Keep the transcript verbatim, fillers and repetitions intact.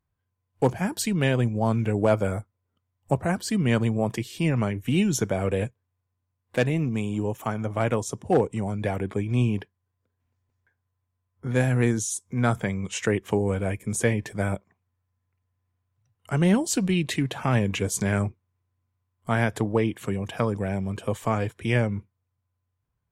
Or perhaps you merely wonder whether, or perhaps you merely want to hear my views about it, that in me you will find the vital support you undoubtedly need. There is nothing straightforward I can say to that. I may also be too tired just now. I had to wait for your telegram until five p m